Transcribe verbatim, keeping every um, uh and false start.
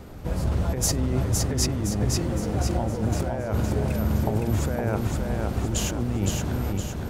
Essayez, essayez, essayez, on va vous faire, on va vous faire vous souvenir.